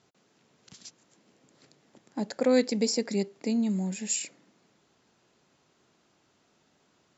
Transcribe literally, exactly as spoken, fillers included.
открою тебе секрет ты не можешь